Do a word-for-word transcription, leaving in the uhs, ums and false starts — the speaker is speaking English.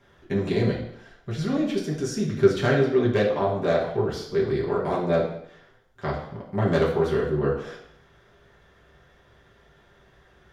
in gaming, which is really interesting to see because China's really been on that horse lately, or on that, God, my metaphors are everywhere.